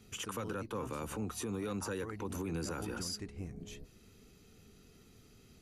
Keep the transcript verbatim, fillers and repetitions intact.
kwadratowa, funkcjonująca jak podwójny zawias.